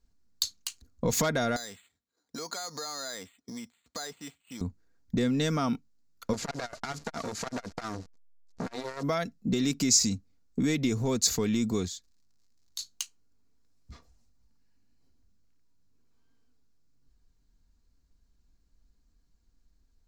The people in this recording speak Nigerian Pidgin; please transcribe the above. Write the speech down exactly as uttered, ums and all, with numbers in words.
Ofada rice, local brown rice with spicy stew. Dem name am Ofada after Ofada town. Na Yoruba delicacy wey dey hot for Lagos.